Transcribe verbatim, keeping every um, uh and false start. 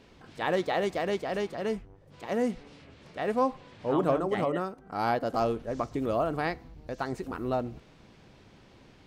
Chạy đi, chạy đi, chạy đi, chạy đi, chạy đi. Chạy đi. Chạy đi Phú. Ủa quýnh thượng nó, quýnh thượng nó. À từ từ để bật chân lửa lên Phát, để tăng sức mạnh lên.